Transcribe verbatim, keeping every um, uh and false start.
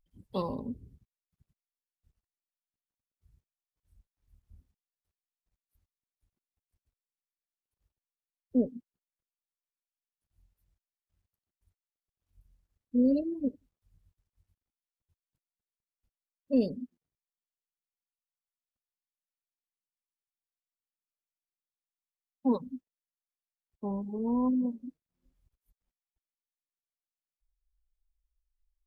嗯。嗯。嗯。嗯。嗯。哦。